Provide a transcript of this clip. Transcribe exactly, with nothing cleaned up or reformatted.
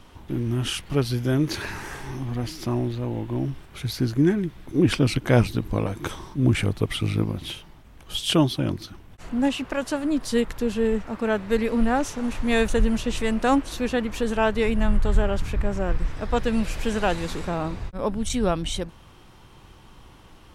nasz prezydent wraz z całą załogą wszyscy zginęli. Myślę, że każdy Polak musiał to przeżywać. Wstrząsające. Nasi pracownicy, którzy akurat byli u nas, myśmy miały wtedy mszę świętą, słyszeli przez radio i nam to zaraz przekazali. A potem już przez radio słuchałam. Obudziłam się.